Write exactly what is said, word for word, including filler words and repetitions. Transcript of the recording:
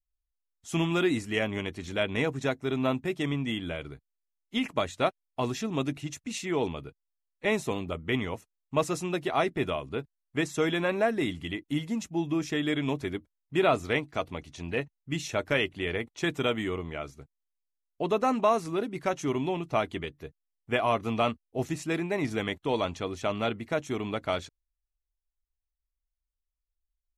Sunumları izleyen yöneticiler ne yapacaklarından pek emin değillerdi. İlk başta alışılmadık hiçbir şey olmadı. En sonunda Benioff masasındaki iPad'i aldı ve söylenenlerle ilgili ilginç bulduğu şeyleri not edip biraz renk katmak için de bir şaka ekleyerek Chatter'a bir yorum yazdı. Odadan bazıları birkaç yorumla onu takip etti ve ardından ofislerinden izlemekte olan çalışanlar birkaç yorumla karşı